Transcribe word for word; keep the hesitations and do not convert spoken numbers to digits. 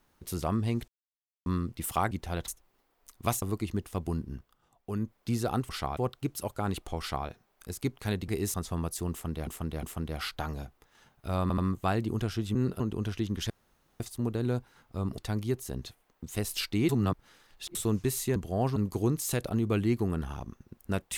zusammenhängt, die Frage digitaler Test, was da wirklich mit verbunden? Und diese Antwort gibt es auch gar nicht pauschal. Es gibt keine Ist-Transformation von der, von der, von der Stange, ähm, weil die unterschiedlichen und unterschiedlichen Geschäftsmodelle ähm, tangiert sind. Fest steht, so ein bisschen Branche ein Grundset an Überlegungen haben. Natürlich